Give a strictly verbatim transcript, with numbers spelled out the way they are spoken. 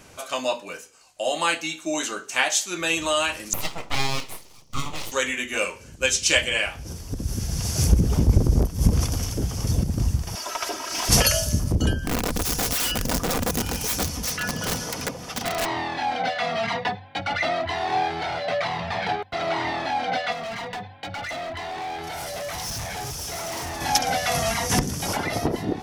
I've come up with. All my decoys are attached to the main line and ready to go. Let's check it out.